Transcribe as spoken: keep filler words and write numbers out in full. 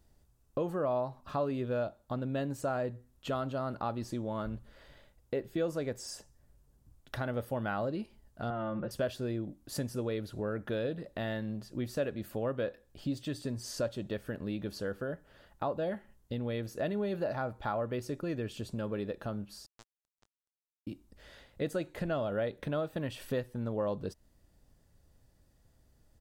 Overall, Haleiwa, on the men's side, John John obviously won. It feels like it's kind of a formality, um, especially since the waves were good. And we've said it before, but he's just in such a different league of surfer out there in waves. Any wave that have power, basically, there's just nobody that comes. It's like Kanoa, right? Kanoa finished fifth in the world this